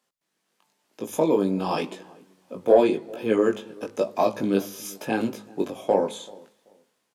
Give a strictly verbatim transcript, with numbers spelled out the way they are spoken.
The following night, a boy appeared at the alchemist's tent with a horse.